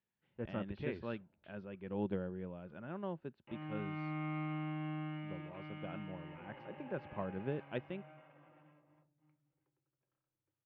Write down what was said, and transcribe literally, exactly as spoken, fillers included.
That's and not the it's case. Just like as I get older, I realize, and I don't know if it's because the laws have gotten more lax. I think that's part of it. I think